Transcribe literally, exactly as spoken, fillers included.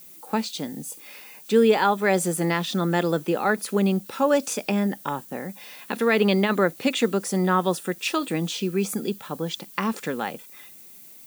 questions. Julia Alvarez is a National Medal of the Arts winning poet and author. After writing a number of picture books and novels for children, she recently published Afterlife.